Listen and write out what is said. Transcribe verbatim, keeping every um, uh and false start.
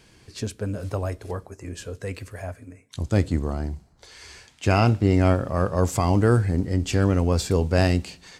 It's just been a delight to work with you, so thank you for having me. Well, thank you, Brian. John, being our, our, our founder and, and chairman of Westfield Bank,